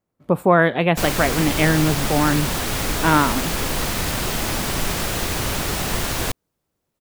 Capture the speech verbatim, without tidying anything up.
before, I guess, like right when Aaron was born. Um,